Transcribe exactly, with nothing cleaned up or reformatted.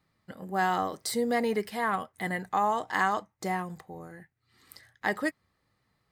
Well, too many to count, and an all-out downpour. I quickly